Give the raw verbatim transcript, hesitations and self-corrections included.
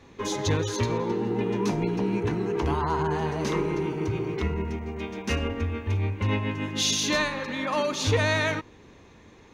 Just told me goodbye. Sherry, oh Sherry.